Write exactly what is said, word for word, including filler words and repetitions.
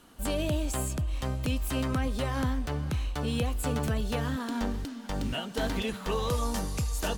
Здесь ты тень моя, я тень твоя. Нам так легко